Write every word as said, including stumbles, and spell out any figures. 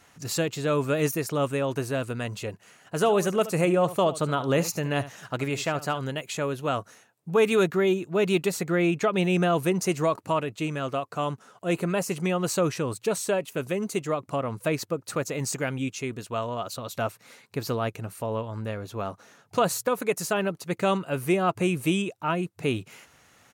The search is over. Is This Love? They all deserve a mention. As always, I'd love to hear your thoughts on that list, and uh, I'll give you a shout out on the next show as well. Where do you agree? Where do you disagree? Drop me an email, vintage rock pod at gmail dot com, or you can message me on the socials. Just search for Vintage Rock Pod on Facebook, Twitter, Instagram, YouTube as well, all that sort of stuff. Give us a like and a follow on there as well. Plus, don't forget to sign up to become a V R P V I P.